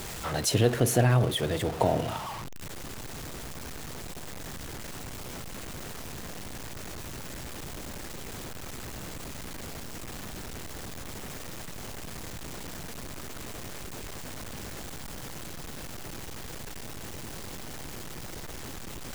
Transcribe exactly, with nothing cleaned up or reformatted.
其实特斯拉我觉得就够了。